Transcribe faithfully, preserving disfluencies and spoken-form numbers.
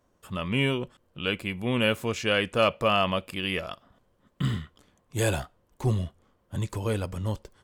נמיר לכיוון איפה שהייתה פעם הקריה. יאללה, קומו, אני קורא לבנות